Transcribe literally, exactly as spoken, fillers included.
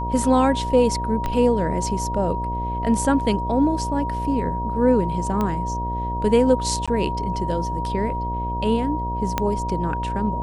His large face grew paler as he spoke, and something almost like fear grew in his eyes, but they looked straight into those of the curate, and his voice did not tremble.